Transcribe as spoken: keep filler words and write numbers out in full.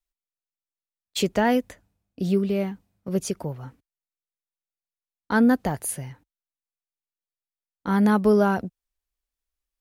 Читает Юлия Ватикова. Аннотация. Она была